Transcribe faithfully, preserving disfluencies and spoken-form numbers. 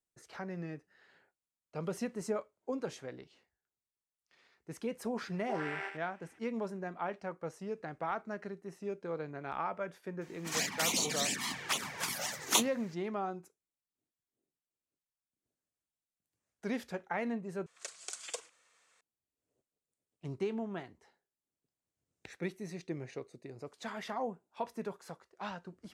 das kann ich nicht, dann passiert das ja unterschwellig. Das geht so schnell, ja, dass irgendwas in deinem Alltag passiert, dein Partner kritisiert oder in deiner Arbeit findet irgendwas statt oder irgendjemand trifft halt einen dieser... In dem Moment spricht diese Stimme schon zu dir und sagt, schau, schau, hab's dir doch gesagt, ah, du, ich